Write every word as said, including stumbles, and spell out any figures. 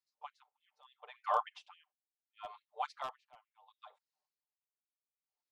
It's quite simple. You tell you put in garbage time. Um, what's garbage time going to look like?